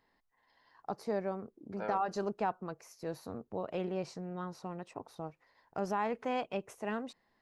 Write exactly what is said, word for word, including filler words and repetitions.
Atıyorum bir Evet. dağcılık yapmak istiyorsun. Bu elli yaşından sonra çok zor. Özellikle ekstrem